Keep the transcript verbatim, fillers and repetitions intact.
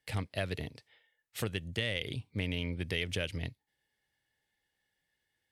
become evident. For the day, meaning the day of judgment,